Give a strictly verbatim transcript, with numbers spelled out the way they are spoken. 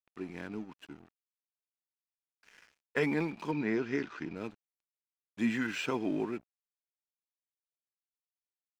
bringa en otur. Ängeln kom ner helskinnad, det ljusa håret